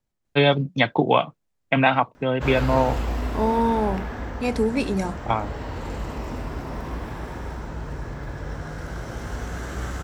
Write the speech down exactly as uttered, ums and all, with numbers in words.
Chơi nhạc cụ ạ. Em đang học chơi piano. Ồ, nghe thú vị nhở. À,